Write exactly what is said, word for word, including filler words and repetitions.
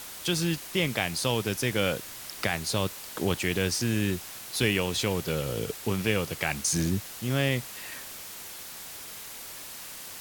就是电感受的这个感受，我觉得是最优秀的文菲尔的感知，因为